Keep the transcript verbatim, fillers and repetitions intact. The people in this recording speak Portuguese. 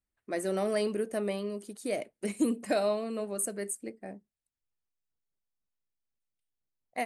Mas eu não lembro também o que que é. Então, não vou saber te explicar.